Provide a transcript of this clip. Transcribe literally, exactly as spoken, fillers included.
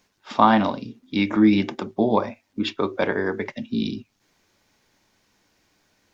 Finally, he agreed that the boy, who spoke better Arabic than he